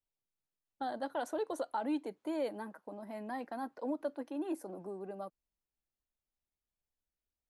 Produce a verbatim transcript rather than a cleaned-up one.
あ、だからそれこそ歩いてて、なんかこの辺ないかなって思った時に、その Google マップ